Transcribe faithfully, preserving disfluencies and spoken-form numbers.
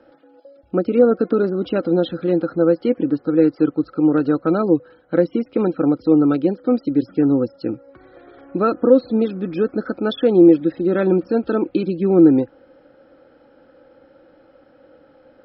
Материалы, которые звучат в наших лентах новостей, предоставляются Иркутскому радиоканалу российским информационным агентством «Сибирские новости». Вопрос межбюджетных отношений между федеральным центром и регионами.